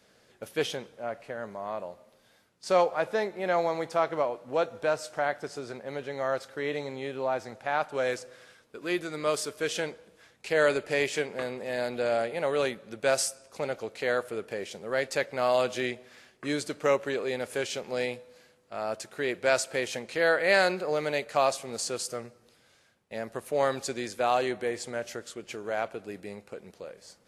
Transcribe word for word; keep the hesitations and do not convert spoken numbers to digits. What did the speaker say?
efficient uh, care model. So I think, you know, when we talk about what best practices in imaging are, it's creating and utilizing pathways that lead to the most efficient care of the patient and, and uh, you know, really the best clinical care for the patient. The right technology used appropriately and efficiently uh, to create best patient care and eliminate costs from the system and perform to these value-based metrics which are rapidly being put in place.